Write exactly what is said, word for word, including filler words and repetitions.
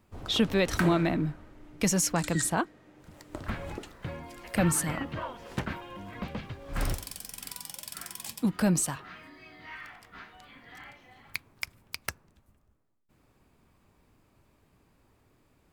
Je peux être moi-même. Que ce soit comme ça, comme ça, ou comme ça.